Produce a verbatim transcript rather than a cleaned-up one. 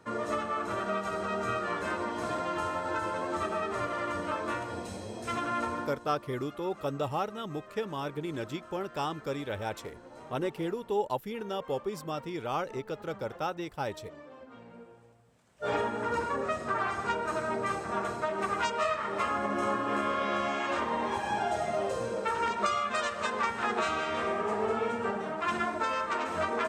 કરતા ખેડૂતો કંદહારના મુખ્ય માર્ગની નજીક પણ કામ કરી રહ્યા છે અને ખેડૂતો અફીણના પોપીઝમાંથી રાળ એકત્ર કરતા દેખાય છે.